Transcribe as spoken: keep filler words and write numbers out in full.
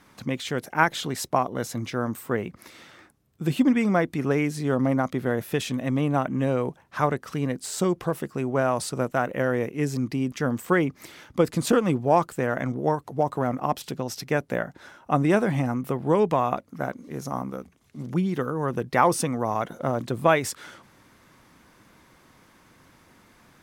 to make sure it's actually spotless and germ-free. The human being might be lazy or might not be very efficient and may not know how to clean it so perfectly well so that that area is indeed germ-free, but can certainly walk there and walk, walk around obstacles to get there. On the other hand, the robot that is on the weeder or the dowsing rod uh, device